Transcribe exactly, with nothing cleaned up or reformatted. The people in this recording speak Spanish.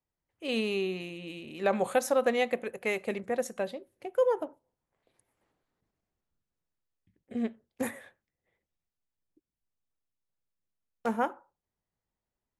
Y la mujer solo tenía que, pre- que- que limpiar ese tajín. ¡Qué cómodo! Ujú. Ajá.